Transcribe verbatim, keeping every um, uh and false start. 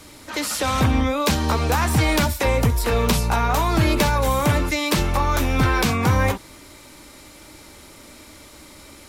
The sunroof, I'm blasting our favorite tunes. I only got one thing on my mind.